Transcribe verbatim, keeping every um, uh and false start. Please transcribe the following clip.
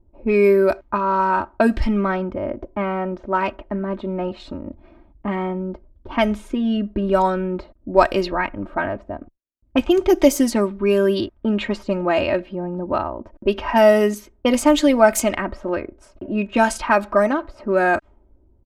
who are open-minded and like imagination and can see beyond what is right in front of them. I think that this is a really interesting way of viewing the world because it essentially works in absolutes. You just have grown-ups who are